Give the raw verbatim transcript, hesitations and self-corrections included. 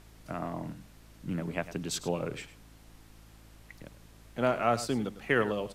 um, you know, we have to disclose. Yeah. And I, I assume the parallel